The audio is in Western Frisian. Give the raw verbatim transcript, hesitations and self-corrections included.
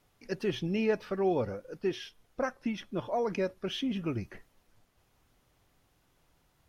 It is neat feroare, it is praktysk noch allegear presiis gelyk.